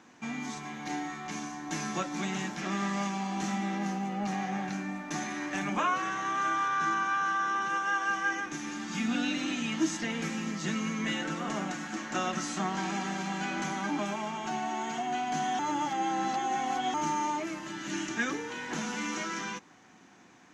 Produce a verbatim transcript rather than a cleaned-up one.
what went wrong and why you leave the stage in the middle of a song.